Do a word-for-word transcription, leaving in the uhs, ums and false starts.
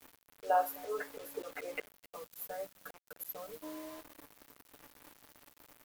Lastur is located outside Carcassonne.